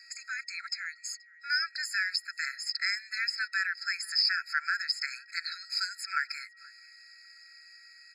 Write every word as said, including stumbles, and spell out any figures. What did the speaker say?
fifty-five day returns. Mom deserves the best, and there's no better place to shop for Mother's Day than Whole Foods Market.